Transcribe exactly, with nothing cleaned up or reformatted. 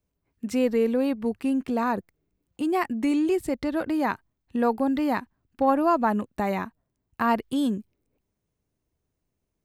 ᱡᱮ railway booking clerk ᱤᱧᱟᱹᱜ ᱫᱤᱞᱞᱤ ᱥᱮᱴᱮᱨᱚᱜ ᱨᱮᱭᱟᱜ ᱞᱚᱜᱚᱱ ᱨᱮᱭᱟᱜ ᱯᱚᱨᱚᱣᱟ ᱵᱟᱹᱱᱩᱜ ᱛᱟᱭᱟ ᱟᱨ ᱤᱧ